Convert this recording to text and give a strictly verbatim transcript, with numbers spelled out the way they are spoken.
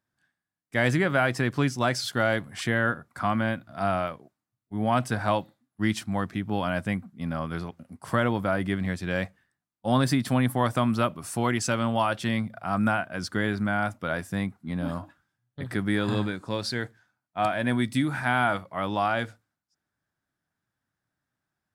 Guys, if you have value today, please like, subscribe, share, comment. Uh, we want to help reach more people, and I think, you know, there's incredible value given here today. Only see twenty-four thumbs up, but forty-seven watching. I'm not as great as math, but I think, you know, it could be a little bit closer. Uh, and then we do have our live